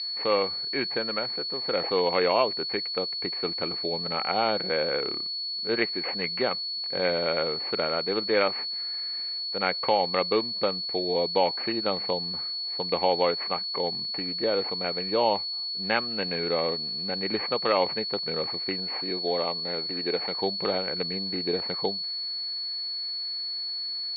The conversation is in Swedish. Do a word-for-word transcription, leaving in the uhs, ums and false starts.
Så utseendemässigt och sådär så har jag alltid tyckt att Pixel-telefonerna är eh, riktigt snygga. Eh, sådär. Det är väl deras, den här kamerabumpen på baksidan som, som det har varit snack om tidigare, som även jag nämner nu då. När ni lyssnar på det här avsnittet nu då, så finns ju våran videorecension på det här, eller min videorecension.